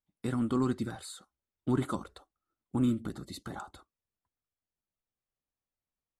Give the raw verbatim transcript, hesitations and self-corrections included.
Era un dolore diverso, un ricordo, un impeto disperato.